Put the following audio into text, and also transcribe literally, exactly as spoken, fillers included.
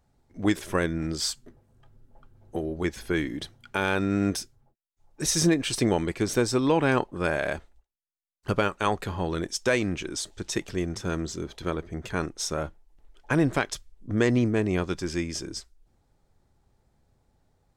with friends or with food. And this is an interesting one because there's a lot out there about alcohol and its dangers, particularly in terms of developing cancer and, in fact, many, many other diseases.